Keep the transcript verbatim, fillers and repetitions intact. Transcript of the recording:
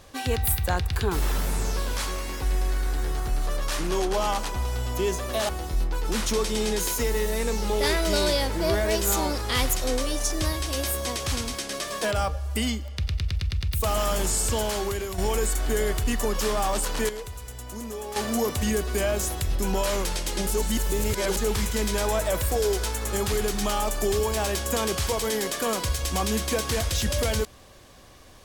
hits dot com. You know why? This L. We jogging in the city, ain't a more. Download your favorite song at original hits dot com. L I P. Follow a song with the Holy Spirit. He control our spirit. We know who will be the best tomorrow. We so be the nigga so we can never afford. And with the Marco, I had a ton of power and come. Mommy Pepe, she prend